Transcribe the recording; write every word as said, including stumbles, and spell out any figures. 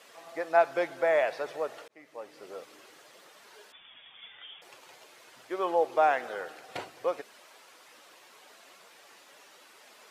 getting that big bass. That's what Keith likes to do. Give it a little bang there. Look at